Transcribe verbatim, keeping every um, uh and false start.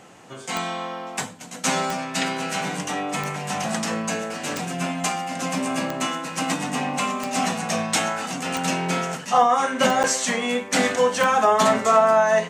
On the street, people drive on by.